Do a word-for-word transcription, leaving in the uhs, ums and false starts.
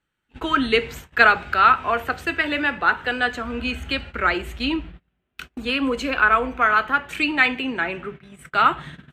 को lip scrub का। और सबसे पहले मैं बात करना चाहूँगी इसके प्राइस की। ये मुझे अराउंड पड़ा था थ्री नाइन्टी नाइन रुपीज़ का।